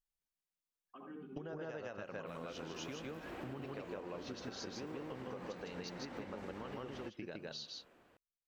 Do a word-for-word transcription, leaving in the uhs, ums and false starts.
Una vegada ferma la resolució, comuniqueu-la al Registre Civil on consta inscrit el patrimoni dels litigants.